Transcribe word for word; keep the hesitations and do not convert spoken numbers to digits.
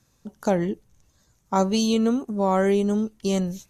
மக்கள் அவியினும் வாழினும் என்